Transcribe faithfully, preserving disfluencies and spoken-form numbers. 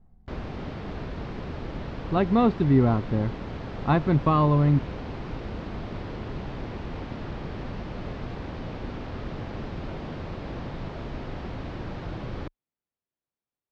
Like most of you out there, I've been following